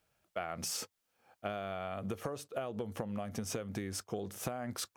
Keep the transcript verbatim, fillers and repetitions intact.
bands. Uh, the first album from nineteen seventy is called Thanks